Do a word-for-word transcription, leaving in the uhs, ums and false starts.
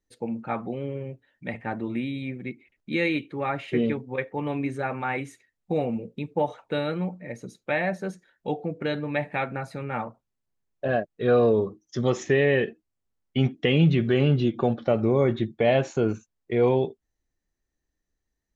como Kabum, Mercado Livre. E aí, tu acha que eu Sim. vou economizar mais como? Importando essas peças ou comprando no mercado nacional? É, eu, se você entende bem de computador, de peças, eu